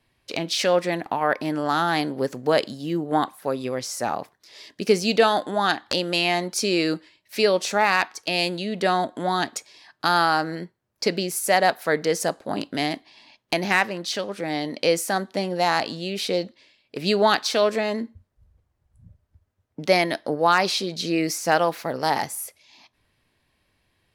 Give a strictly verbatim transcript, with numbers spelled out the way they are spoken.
and children are in line with what you want for yourself. Because you don't want a man to feel trapped, and you don't want um, to be set up for disappointment. And having children is something that you should, if you want children, then why should you settle for less?